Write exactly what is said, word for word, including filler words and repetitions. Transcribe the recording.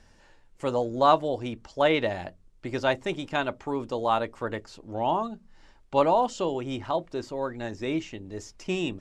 for the level he played at, because I think he kind of proved a lot of critics wrong, but also he helped this organization, this team,